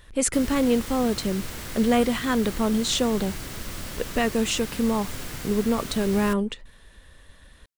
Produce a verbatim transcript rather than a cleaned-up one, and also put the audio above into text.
His companion followed him and laid a hand upon his shoulder, but Bego shook him off and would not turn round.